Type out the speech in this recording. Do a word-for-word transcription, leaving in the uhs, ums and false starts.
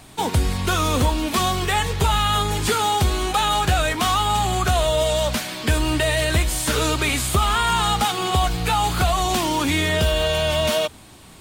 Từ hùng vương đến quang trung bao đời máu đổ, đừng để lịch sử bị xóa bằng một câu khẩu hiệu.